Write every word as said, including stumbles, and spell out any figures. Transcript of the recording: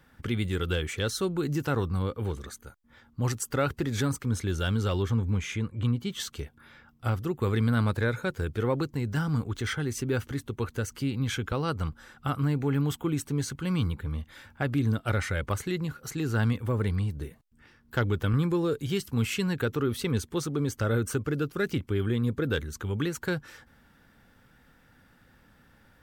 при виде рыдающей особы детородного возраста. Может, страх перед женскими слезами заложен в мужчин генетически? А вдруг во времена матриархата первобытные дамы утешали себя в приступах тоски не шоколадом, а наиболее мускулистыми соплеменниками, обильно орошая последних слезами во время еды? Как бы там ни было, есть мужчины, которые всеми способами стараются предотвратить появление предательского блеска